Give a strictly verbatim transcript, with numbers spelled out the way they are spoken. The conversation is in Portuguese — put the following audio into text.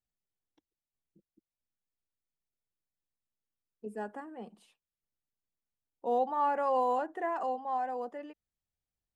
Exatamente. Ou uma hora ou outra, ou uma hora ou outra ele.